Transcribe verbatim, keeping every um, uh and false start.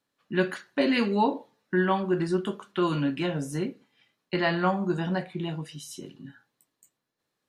Le kpèlèwo, langue des autochtones guérzé, est la langue vernaculaire officielle.